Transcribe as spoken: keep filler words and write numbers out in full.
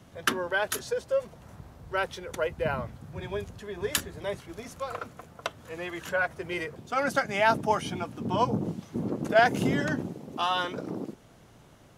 and through a ratchet system, ratchet it right down. When you went to release, there's a nice release button, and they retract immediately. So I'm going to start in the aft portion of the boat. Back here on